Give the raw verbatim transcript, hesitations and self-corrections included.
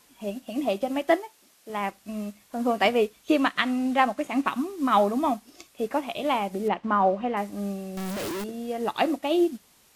hiển hiển thị trên máy tính ấy, là um, thường thường tại vì khi mà anh ra một cái sản phẩm màu đúng không, thì có thể là bị lệch màu hay là um, bị lỗi một cái